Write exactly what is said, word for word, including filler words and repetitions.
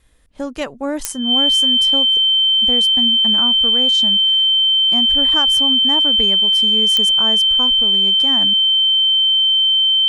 He'll get worse and worse until th- there's been an operation, and perhaps he'll never be able to use his eyes properly again.